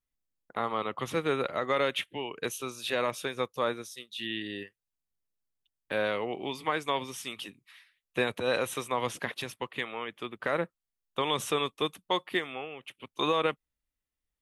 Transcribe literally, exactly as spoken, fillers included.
Ah, mano, com certeza. Agora, tipo, essas gerações atuais, assim, de. É, o- os mais novos, assim, que tem até essas novas cartinhas Pokémon e tudo, cara. Estão lançando todo Pokémon, tipo, toda hora.